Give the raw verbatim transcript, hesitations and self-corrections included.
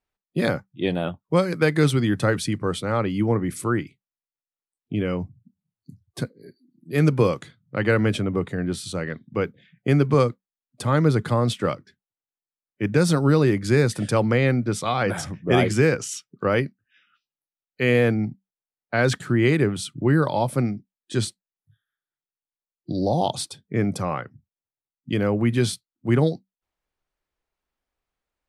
Yeah. You know? Well, that goes with your type C personality. You want to be free. You know, t- in the book, I got to mention the book here in just a second, but in the book, time is a construct. It doesn't really exist until man decides right. it exists, right? And as creatives, we're often just lost in time. You know, we just, we don't,